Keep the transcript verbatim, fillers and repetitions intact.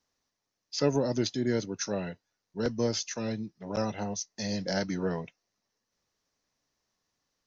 Several other studios were tried: Red Bus, Trident, the Roundhouse, and Abbey Road.